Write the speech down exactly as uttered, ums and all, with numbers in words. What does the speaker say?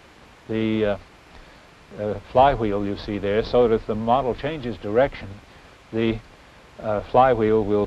the uh, uh, flywheel you see there, so that if the model changes direction, the uh, flywheel will